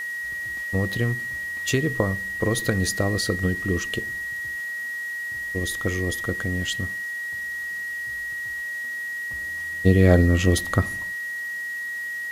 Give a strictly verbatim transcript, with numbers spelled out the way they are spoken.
Смотрим. Черепа просто не стало с одной плюшки. Жестко-жестко, конечно. Нереально жестко.